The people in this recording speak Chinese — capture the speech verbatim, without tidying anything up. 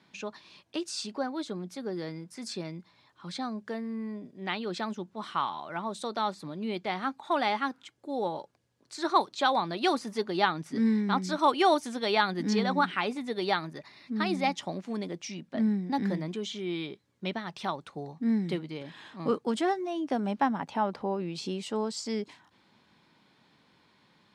说，哎，奇怪，为什么这个人之前好像跟男友相处不好，然后受到什么虐待，他后来他过之后交往的又是这个样子，嗯、然后之后又是这个样子，结了婚还是这个样子，嗯、他一直在重复那个剧本，嗯、那可能就是没办法跳脱，嗯、对不对？嗯、我我觉得那个没办法跳脱，与其说是